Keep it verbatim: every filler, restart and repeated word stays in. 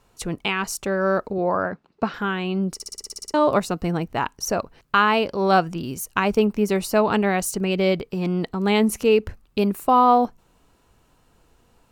to an aster or behind or something like that. So I love these. I think these are so underestimated in a landscape in fall.